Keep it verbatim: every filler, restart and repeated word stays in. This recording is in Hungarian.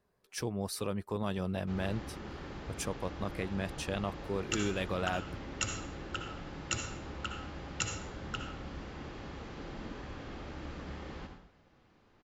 csomószor, amikor nagyon nem ment a csapatnak egy meccsen, akkor ő legalább